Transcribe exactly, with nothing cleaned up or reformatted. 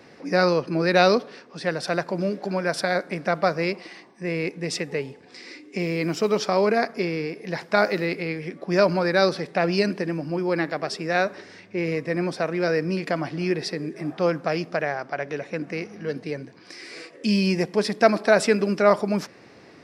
cuidados moderados, o sea, las salas comunes como las etapas de, de, de C T I. Eh, nosotros ahora, eh, las, eh, cuidados moderados está bien, tenemos muy buena capacidad, eh, tenemos arriba de mil camas libres en, en todo el país para, para que la gente lo entienda. Y después estamos haciendo un trabajo muy fuerte